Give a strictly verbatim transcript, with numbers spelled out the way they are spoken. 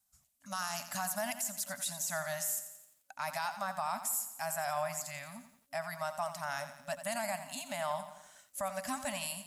my cosmetic subscription service, I got my box, as I always do, every month on time, but then I got an email from the company